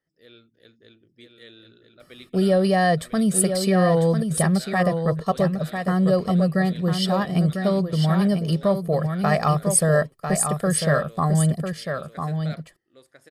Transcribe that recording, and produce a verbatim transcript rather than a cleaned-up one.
Uyoya, a twenty-six-year-old Democratic Republic of Congo immigrant, was shot and killed the morning of April fourth by Officer Christopher Scher following a